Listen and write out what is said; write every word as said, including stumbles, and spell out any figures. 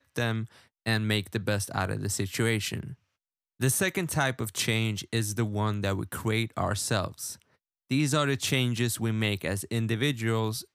them and make the best out of the situation. The second type of change is the one that we create ourselves. These are the changes we make as individuals